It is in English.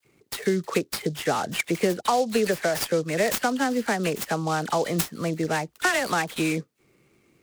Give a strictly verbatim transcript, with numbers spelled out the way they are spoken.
too quick to judge, because I'll be the first to admit it. Sometimes if I meet someone, I'll instantly be like, I don't like you.